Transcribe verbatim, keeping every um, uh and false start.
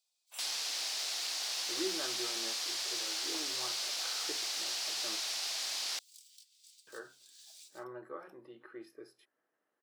The reason I'm doing this is because I really want a crispiness, like some. I'm going to go ahead and decrease this to